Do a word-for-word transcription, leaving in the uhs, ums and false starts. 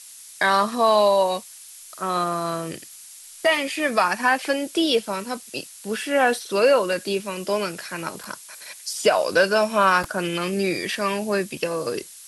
然后，嗯，但是吧，它分地方，它比不是所有的地方都能看到它。小的的话，可能女生会比较